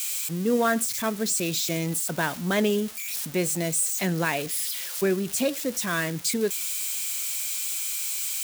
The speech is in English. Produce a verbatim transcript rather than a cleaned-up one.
nuanced conversations about money, business, and life, where we take the time to